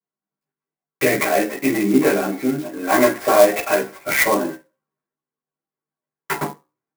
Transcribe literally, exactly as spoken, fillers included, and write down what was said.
Er galt in den Niederlanden lange Zeit als verschollen.